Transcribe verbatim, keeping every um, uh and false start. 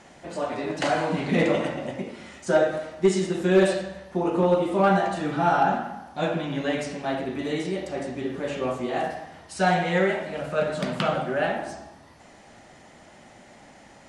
It's like a dinner table, you can So this is the first port of call. If you find that too hard, opening your legs can make it a bit easier. It takes a bit of pressure off your abs. Same area, you're going to focus on the front of your abs.